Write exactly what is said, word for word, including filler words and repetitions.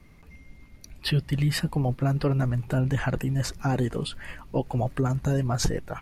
Se utiliza como planta ornamental de jardines áridos o como planta de maceta.